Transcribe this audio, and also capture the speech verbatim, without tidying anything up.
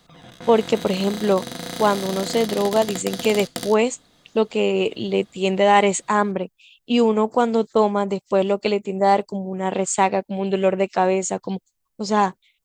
Porque, por ejemplo, cuando uno se droga, dicen que después lo que le tiende a dar es hambre. Y uno cuando toma, después lo que le tiende a dar como una resaca, como un dolor de cabeza, como, o sea,